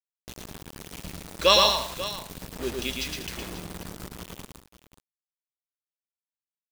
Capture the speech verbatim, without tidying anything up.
God will get you to it.